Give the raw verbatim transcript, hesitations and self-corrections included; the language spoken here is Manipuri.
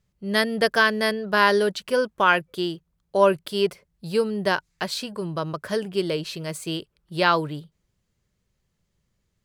ꯅꯟꯗꯀꯥꯅꯟ ꯕꯥꯏꯑꯣꯂꯣꯖꯤꯀꯦꯜ ꯄꯥꯔꯛꯀꯤ ꯑꯣꯔꯀꯤꯗ ꯌꯨꯝꯗ ꯑꯁꯤꯒꯨꯝꯕ ꯃꯈꯜꯒꯤ ꯂꯩꯁꯤꯡ ꯑꯁꯤ ꯌꯥꯎꯔꯤ꯫